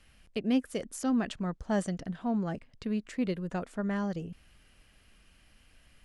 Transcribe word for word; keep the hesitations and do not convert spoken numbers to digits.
It makes it so much more pleasant and homelike to be treated without formality.